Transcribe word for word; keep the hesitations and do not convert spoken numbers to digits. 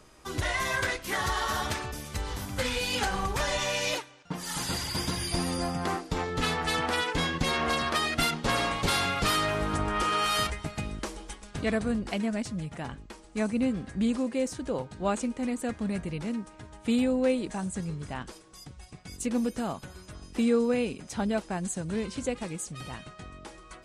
America, V O A. 여러분 안녕하십니까? 여기는 미국의 수도 워싱턴에서 보내드리는 V O A 방송입니다. 지금부터 V O A 저녁 방송을 시작하겠습니다.